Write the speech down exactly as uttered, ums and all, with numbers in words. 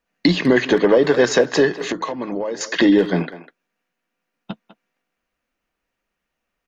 Ich möchte weitere Sätze für Common Voice kreieren.